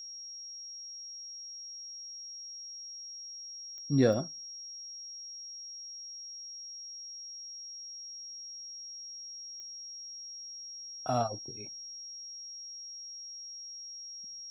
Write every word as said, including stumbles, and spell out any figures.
Ya. Ah, ok.